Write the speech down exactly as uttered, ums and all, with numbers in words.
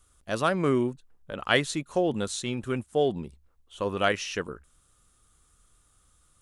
As I moved, an icy coldness seemed to enfold me, so that I shivered.